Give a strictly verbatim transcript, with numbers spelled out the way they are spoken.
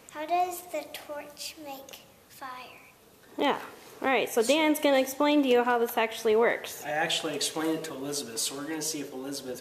How does the torch make fire? Yeah. All right, so Dan's going to explain to you how this actually works. I actually explained it to Elizabeth, so we're going to see if Elizabeth